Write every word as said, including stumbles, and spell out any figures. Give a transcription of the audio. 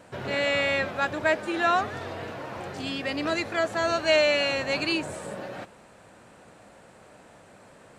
Eh, Batuca estilo y venimos disfrazados de, de gris.